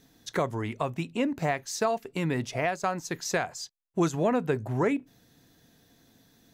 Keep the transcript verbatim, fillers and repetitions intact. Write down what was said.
discovery of the impact self-image has on success was one of the great